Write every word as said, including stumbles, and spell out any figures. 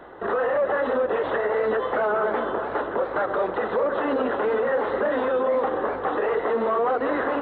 Выдают и женятся, вот в таком тепло женихи не встают. Встретим молодых.